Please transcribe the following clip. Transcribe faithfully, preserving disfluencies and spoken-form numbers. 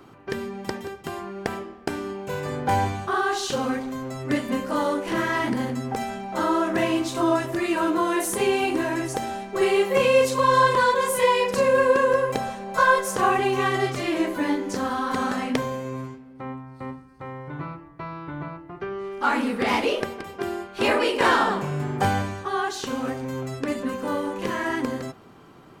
A short rhythmical canon, arranged for three or more singers, with each one on the same tune, but starting at a different time. Are you ready? Here we go! A short